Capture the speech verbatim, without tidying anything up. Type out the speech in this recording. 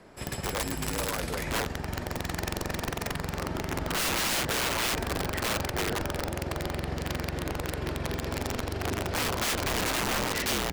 I didn't realize I had